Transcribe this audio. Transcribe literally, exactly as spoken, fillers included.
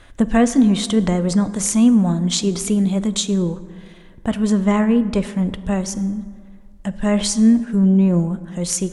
The person who stood there was not the same one she had seen hitherto, but was a very different person, a person who knew her secret.